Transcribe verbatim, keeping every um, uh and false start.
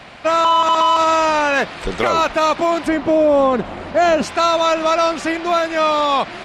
Central. Catapum chimpún. Estaba el balón sin dueño.